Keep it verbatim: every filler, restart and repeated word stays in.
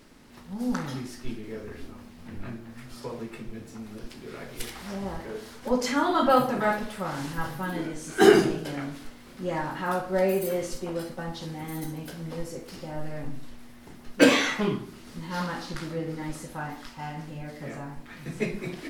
Oh. We ski together, so I'm slowly convincing them it's a good idea. Yeah. Good. Well, tell them about the repertoire and how fun it is to sing, and yeah, how great it is to be with a bunch of men and making music together, and, and how much it'd be really nice if I had him here, because yeah. I